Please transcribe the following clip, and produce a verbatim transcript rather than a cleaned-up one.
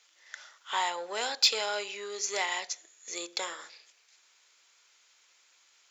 I will tell you that they done.